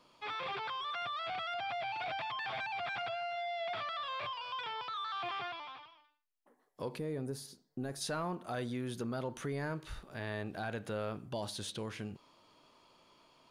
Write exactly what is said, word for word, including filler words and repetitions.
Okay, on this next sound, I used the metal preamp and added the Boss distortion.